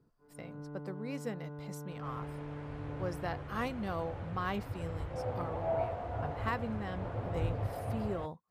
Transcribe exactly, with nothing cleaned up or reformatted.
things. But the reason it pissed me off was that I know my feelings are real. I'm having them. They feel